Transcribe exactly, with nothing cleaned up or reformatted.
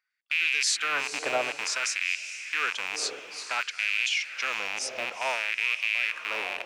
Under this stern economic necessity, Puritans, Scotch-Irish, Germans, and all were alike laid.